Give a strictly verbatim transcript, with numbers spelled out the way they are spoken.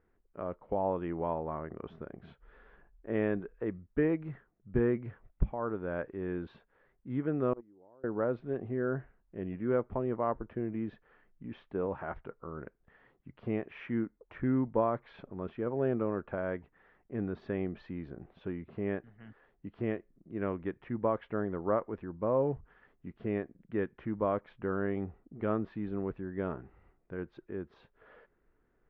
uh, quality while allowing those things. And a big, big part of that is, even though you are a resident here and you do have plenty of opportunities, you still have to earn it. You can't shoot two bucks unless you have a landowner tag in the same season. So you can't, mm-hmm. you can't, you know, get two bucks during the rut with your bow. You can't get two bucks during gun season with your gun. It's, it's,